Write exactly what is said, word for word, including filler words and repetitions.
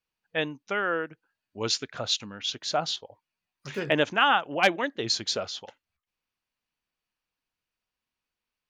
And third, was the customer successful? Okay. And if not, why weren't they successful?